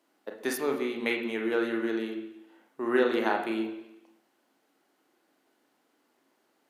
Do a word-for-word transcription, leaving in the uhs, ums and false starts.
That this movie made me really, really, really happy.